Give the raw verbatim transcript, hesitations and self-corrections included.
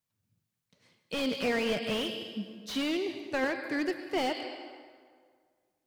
In Area eight, June third through the fifth,